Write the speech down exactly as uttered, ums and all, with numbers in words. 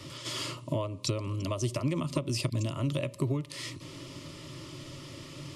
Und ähm, was ich dann gemacht habe, ist, ich habe mir eine andere App geholt.